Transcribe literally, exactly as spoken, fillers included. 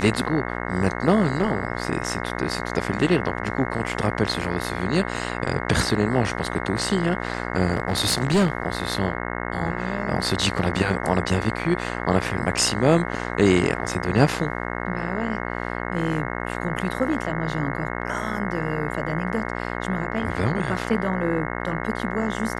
let's go. Maintenant, non, c'est c'est tout, c'est tout à fait le délire. Donc, du coup, quand tu te rappelles ce genre de souvenir, euh, personnellement, je pense que toi aussi, hein, euh, on se sent bien, on se sent, on, on se dit qu'on a bien, on a bien vécu, on a fait le maximum et on s'est donné à fond. Bah ouais. Mais tu conclus trop vite là, moi j'ai encore plein de, enfin, d'anecdotes. Je me rappelle, Ben on oui. partait dans le, dans le petit bois juste